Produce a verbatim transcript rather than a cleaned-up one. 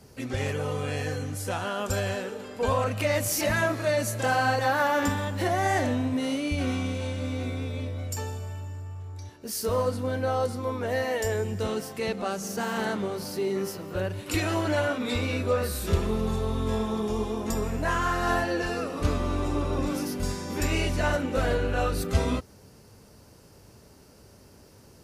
Primero en saber, porque siempre estarán en mí esos buenos momentos que pasamos sin saber que un amigo es una luz brillando en la oscuridad.